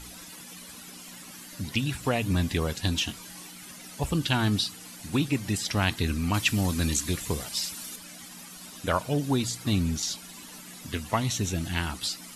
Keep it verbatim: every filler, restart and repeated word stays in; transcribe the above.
Defragment your attention. Oftentimes, we get distracted much more than is good for us. There are always things, devices and apps